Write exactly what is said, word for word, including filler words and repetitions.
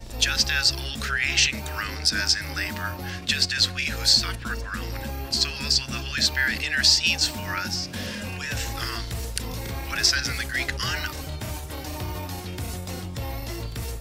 Just as all creation groans as in labor, just as we who suffer groan, so also the Holy Spirit intercedes for us with um, what it says in the Greek, un